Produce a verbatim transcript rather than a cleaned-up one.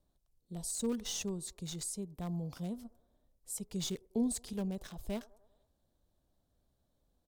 La seule chose que je sais dans mon rêve, c'est que j'ai onze kilomètres à faire